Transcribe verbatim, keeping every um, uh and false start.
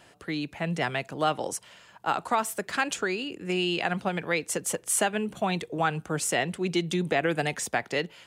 pre-pandemic levels. Uh, across the country, the unemployment rate sits at seven point one percent. We did do better than expected.